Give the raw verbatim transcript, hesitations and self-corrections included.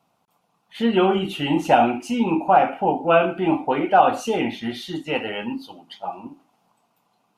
是由一群想尽快破关并回到现实世界的人组成。